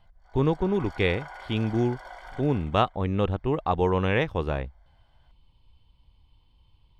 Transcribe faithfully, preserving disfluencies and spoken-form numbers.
কোনো কোনো লোকে শিংবোৰ সোণ বা অন্য ধাতুৰ আৱৰণেৰে সজায়।